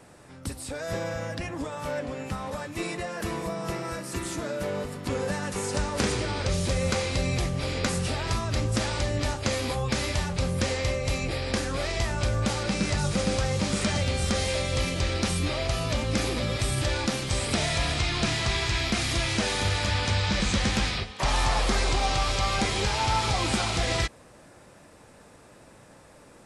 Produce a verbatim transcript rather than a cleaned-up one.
To turn and run when all I needed was the truth, but that's how it's gotta be. It's coming down to nothing more than apathy. I'd rather run the other way than stay and see. Smoking myself, standing radically as everyone knows of it.